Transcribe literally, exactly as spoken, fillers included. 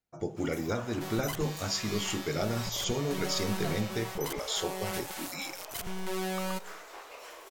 La popularidad del plato ha sido superada solo recientemente por la sopa de judía.